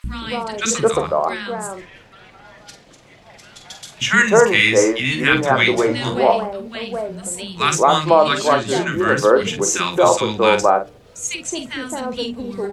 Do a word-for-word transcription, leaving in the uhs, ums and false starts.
Pride Dusseldorf grounds. In Chern's case, he didn't have to wait to walk. Away from the scene. Last month, Lecture's Universe, which itself was sold last sixty thousand people were